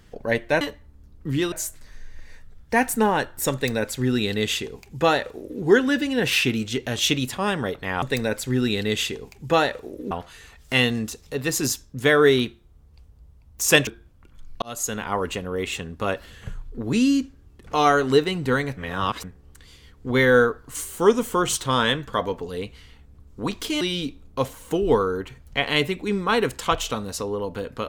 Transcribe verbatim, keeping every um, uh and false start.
right? That really, that's not something that's really an issue. But we're living in a shitty, a shitty time right now. Something that's really an issue. But, and this is very central to us and our generation. But we are living during a time where, for the first time, probably, we can't really afford. And I think we might have touched on this a little bit, but